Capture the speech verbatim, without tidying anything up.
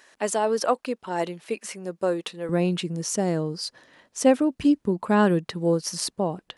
As I was occupied in fixing the boat and arranging the sails, several people crowded towards the spot.